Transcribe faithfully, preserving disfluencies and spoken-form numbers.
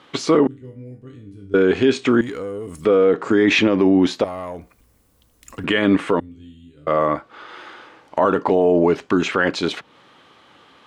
So we go more into the history of the creation of the Wu style. Again, from the uh, article with Bruce Francis.